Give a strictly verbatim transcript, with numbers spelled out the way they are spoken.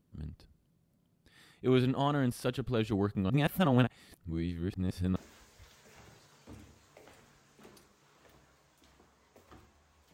It was an honor and such a pleasure working on it.